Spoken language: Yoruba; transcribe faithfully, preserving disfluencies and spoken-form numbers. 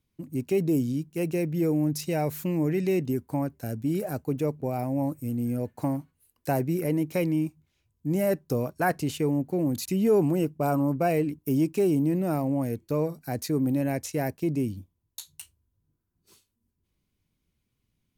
ìkéde yìí gẹ́gẹ́ bí ohun tí a fún orílẹ̀-èdè kan tàbí àkójọpọ̀ àwọn ènìyàn kan tàbí ẹnikẹ́ni ní ẹ̀tọ́ láti ṣe ohunkóhun tí yóò mú ìparun bá èyíkéyìí nínú àwọn ẹ̀tọ́ àti òmìnira tí a kéde yìí.